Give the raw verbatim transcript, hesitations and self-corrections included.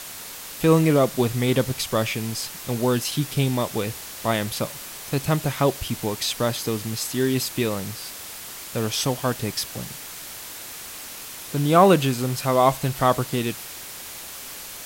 filling it up with made-up expressions and words he came up with by himself to attempt to help people express those mysterious feelings that are so hard to explain. The neologisms have often fabricated